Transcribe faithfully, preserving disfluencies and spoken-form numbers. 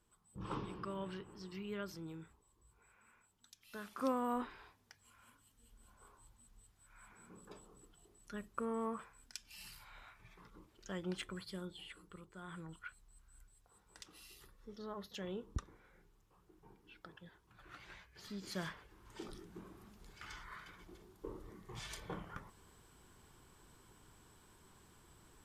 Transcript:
Někoho zvýrazním. Tako. Tako. Ta jednička bych chtěla trošku protáhnout. Je to zaostřený? Špatně. Síce.